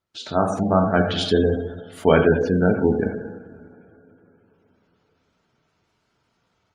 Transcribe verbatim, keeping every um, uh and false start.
Straßenbahnhaltestelle vor der Synagoge.